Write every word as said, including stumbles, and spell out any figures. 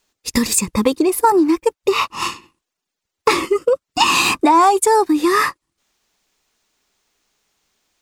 一人じゃ食べきれそうになくって。大丈夫よ。